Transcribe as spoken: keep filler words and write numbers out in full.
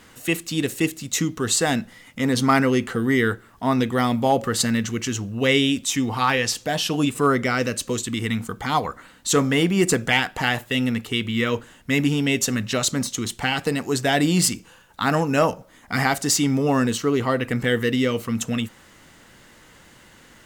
fifty to fifty-two percent in his minor league career on the ground ball percentage, which is way too high, especially for a guy that's supposed to be hitting for power. So maybe it's a bat path thing in the K B O. Maybe he made some adjustments to his path and it was that easy. I don't know. I have to see more, and it's really hard to compare video from twenty